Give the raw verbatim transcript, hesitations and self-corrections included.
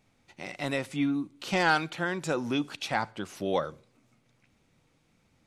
And if you can, turn to Luke chapter four.